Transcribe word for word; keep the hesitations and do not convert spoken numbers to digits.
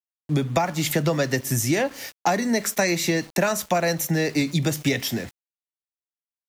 bardziej świadome decyzje, a rynek staje się transparentny i bezpieczny.